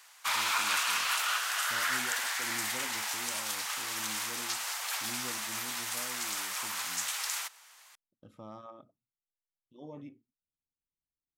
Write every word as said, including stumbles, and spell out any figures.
هي أكتر بالنسبة لك، بس هي هي بالنسبة له بالنسبة للجمهور بتاعه حزن. فهو ليه